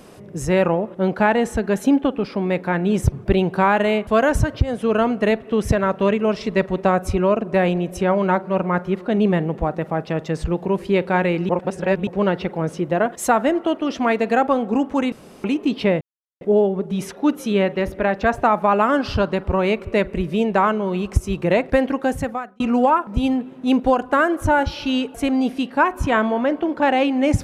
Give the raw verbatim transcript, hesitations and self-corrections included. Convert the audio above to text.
zero, în care să găsim totuși un mecanism prin care, fără să cenzurăm dreptul senatorilor și deputaților de a iniția un act normativ, că nimeni nu poate face acest lucru, fiecare e liber să pună ce consideră, să avem totuși mai degrabă în grupuri politice o discuție despre această avalanșă de proiecte privind anul X Y, pentru că se va dilua din importanța și semnificația în momentul în care ai nesfârșit